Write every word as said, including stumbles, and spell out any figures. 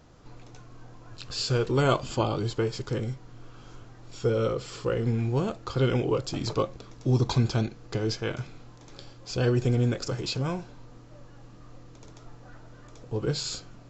So the layout file is basically the framework. I don't know what word to use, but all the content goes here. So everything in index dot H T M L, all this